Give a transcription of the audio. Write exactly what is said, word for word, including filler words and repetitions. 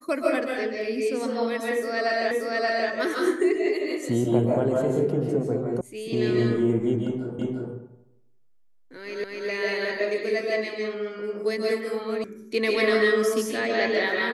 mejor parte, el que hizo moverse toda la, tra- toda la trama. Sí, tal cual ese es el que hizo el resto. Sí, Y no. Dito. No, y la, la película tiene un, un buen humor, tiene buena música y la trama